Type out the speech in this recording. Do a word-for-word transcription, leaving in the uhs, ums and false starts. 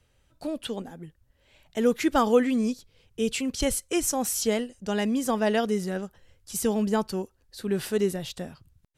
incontournable. Elle occupe un rôle unique et est une pièce essentielle dans la mise en valeur des œuvres qui seront bientôt sous le feu des acheteurs.